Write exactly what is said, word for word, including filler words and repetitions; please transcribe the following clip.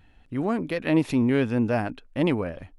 You won't get anything newer than that anywhere.